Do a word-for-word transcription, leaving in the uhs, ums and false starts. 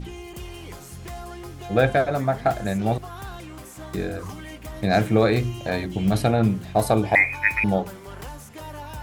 والله فعلا معاك حق، لان معظم يعني عارف اللي هو ايه، آه، يكون مثلا حصل حاجه في الموقف